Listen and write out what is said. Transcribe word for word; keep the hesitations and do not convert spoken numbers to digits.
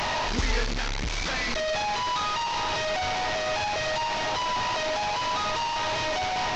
We are not the same.